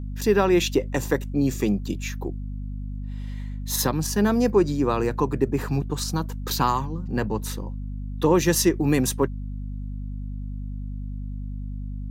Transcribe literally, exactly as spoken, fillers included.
Přidal ještě efektní fintičku. Sam se na mě podíval, jako kdybych mu to snad přál, nebo co. To, že si umím spočítat